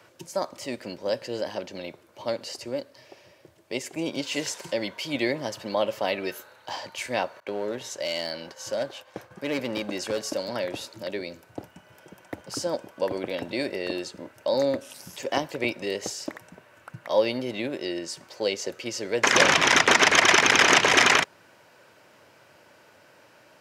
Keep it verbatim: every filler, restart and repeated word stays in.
It's not too complex, it doesn't have too many parts to it. Basically, it's just a repeater that's been modified with uh, trapdoors and such. We don't even need these redstone wires, now do we? So, what we're going to do is, all, to activate this, all you need to do is place a piece of redstone